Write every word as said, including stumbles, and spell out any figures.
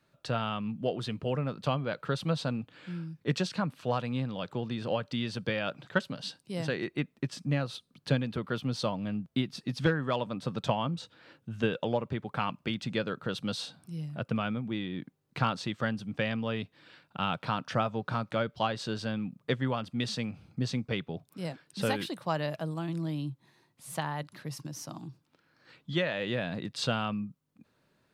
um, what was important at the time about Christmas, and mm. it just came flooding in, like all these ideas about Christmas. Yeah. So it, it it's now turned into a Christmas song, and it's it's very relevant to the times that a lot of people can't be together at Christmas yeah. at the moment. We can't see friends and family, uh, can't travel, can't go places, and everyone's missing missing people. Yeah, so, it's actually quite a, a lonely, sad Christmas song. Yeah, yeah, it's um,